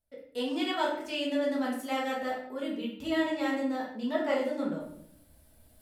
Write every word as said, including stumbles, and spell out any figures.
എങ്ങനെ വർക്ക് ചെയ്യുന്നുവെന്ന് മനസ്സിലാകാത്ത ഒരു വിഡ്ഢിയാണ് ഞാനെന്ന് നിങ്ങൾ കരുതുന്നുണ്ടോ?